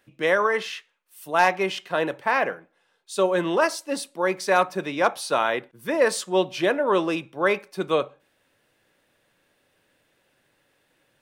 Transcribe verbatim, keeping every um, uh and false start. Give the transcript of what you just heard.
bearish, flaggish kind of pattern. So unless this breaks out to the upside, this will generally break to the